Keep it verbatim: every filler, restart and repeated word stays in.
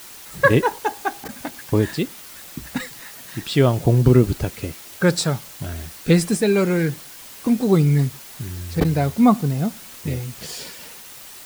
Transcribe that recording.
네? 뭐였지? 입시왕 공부를 부탁해. 그렇죠. 네. 베스트셀러를 꿈꾸고 있는 음. 저희는 다 꿈만 꾸네요. 네. 네.